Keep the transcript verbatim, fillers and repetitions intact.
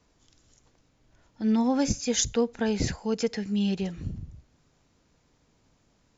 новости что происходит в мире